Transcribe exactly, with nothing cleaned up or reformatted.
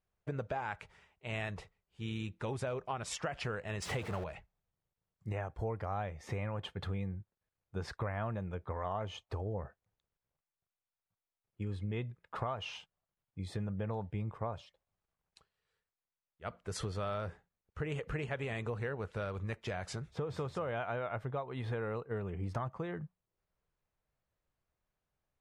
in the back, and he goes out on a stretcher and is taken away. Yeah, poor guy, sandwiched between this ground and the garage door. He was mid-crush. He's in the middle of being crushed. Yep, this was a pretty pretty heavy angle here with uh, with Nick Jackson. So so sorry, I I forgot what you said earlier. He's not cleared?